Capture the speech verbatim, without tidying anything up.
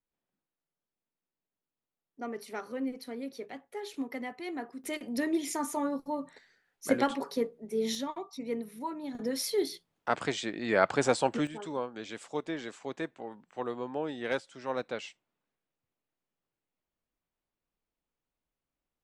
Non, mais tu vas renettoyer qu'il y ait pas de taches. Mon canapé m'a coûté deux mille cinq cents euros. Bah, C'est le pas tru- pour qu'il y ait des gens qui viennent vomir dessus. Après, j'ai- et après, ça sent plus du tout, hein, mais j'ai frotté, j'ai frotté pour, pour le moment, il reste toujours la tache.